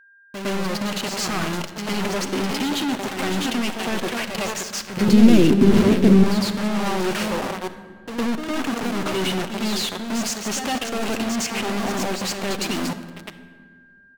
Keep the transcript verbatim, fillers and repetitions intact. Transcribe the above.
Following was not yet signed, and it was the intention of the French to make further texts delayed in the Moscow would fall. The report of the conclusion of peace was the step further in Moscow on August thirteenth.